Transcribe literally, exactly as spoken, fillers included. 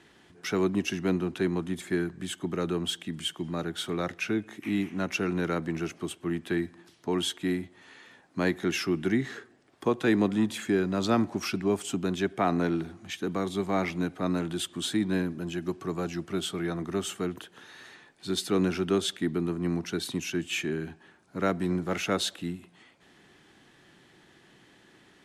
Przewodniczyć będą tej modlitwie biskup radomski, biskup Marek Solarczyk i naczelny rabin Rzeczpospolitej Polskiej Michael Szudrich. Po tej modlitwie na zamku w Szydłowcu będzie panel, myślę bardzo ważny, panel dyskusyjny. Będzie go prowadził profesor Jan Grossfeld. Ze strony żydowskiej będą w nim uczestniczyć rabin warszawski